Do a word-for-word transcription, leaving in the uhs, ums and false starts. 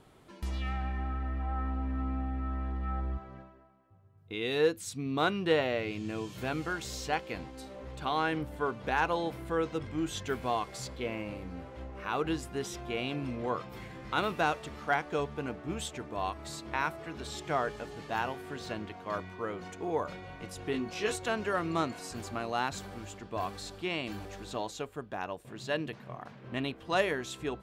It's Monday, November second. Time for Battle for the Booster Box game. How does this game work? I'm about to crack open a booster box after the start of the Battle for Zendikar Pro Tour. It's been just under a month since my last booster box game, which was also for Battle for Zendikar. Many players feel